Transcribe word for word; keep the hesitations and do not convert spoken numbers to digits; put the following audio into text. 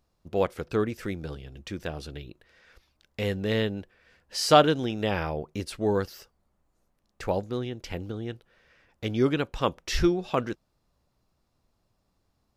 bought for thirty-three million dollars in two thousand eight. And then suddenly now it's worth twelve million dollars, ten million dollars, and you're going to pump two hundred